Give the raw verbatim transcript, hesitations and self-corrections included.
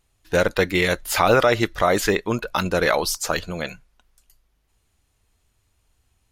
Verdaguer zahlreiche Preise und andere Auszeichnungen.